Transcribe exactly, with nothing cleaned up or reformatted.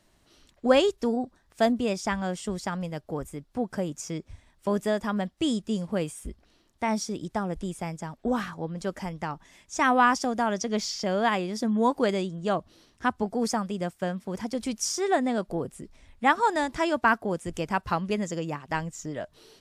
唯独分别善恶树上面的果子不可以吃，否则他们必定会死。但是一到了第三章，哇，我们就看到夏娃受到了这个蛇啊，也就是魔鬼的引诱，他不顾上帝的吩咐，他就去吃了那个果子。然后呢，他又把果子给他旁边的这个亚当吃了。